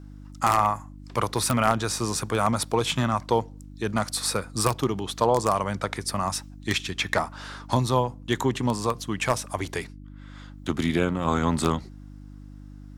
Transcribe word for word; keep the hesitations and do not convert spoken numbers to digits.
A proto jsem rád, že se zase podíváme společně na to, jednak co se za tu dobu stalo, zároveň taky, co nás ještě čeká. Honzo, děkuji ti moc za svůj čas a vítej. Dobrý den, ahoj Honzo.